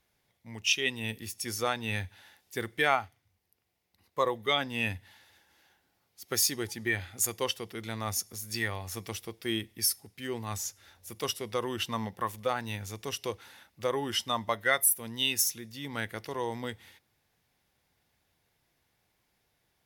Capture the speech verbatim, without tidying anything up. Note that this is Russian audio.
мучения, истязания, терпя поругание. Спасибо Тебе за то, что Ты для нас сделал, за то, что Ты искупил нас, за то, что даруешь нам оправдание, за то, что даруешь нам богатство неисследимое, которого мы